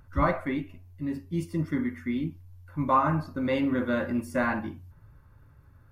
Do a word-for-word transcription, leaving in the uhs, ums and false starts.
Dry Creek, in its eastern tributary, combines with the main river in Sandy.